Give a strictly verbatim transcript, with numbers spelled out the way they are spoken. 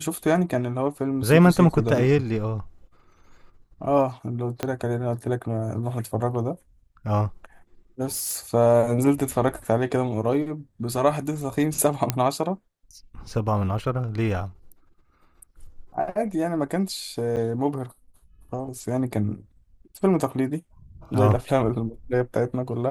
شفته يعني، كان اللي هو فيلم زي ما سيكو انت ما سيكو كنت ده اللي... قايل لي. اه. اه اللي قلت لك عليه، اللي قلت لك نروح نتفرجه ده. اه. بس فنزلت اتفرجت عليه كده من قريب، بصراحة اديته تقييم سبعة من عشرة. سبعة من عشرة ليه يا عم؟ عادي يعني، ما كانش آه، مبهر خالص يعني، كان فيلم تقليدي زي اه. الأفلام المصرية بتاعتنا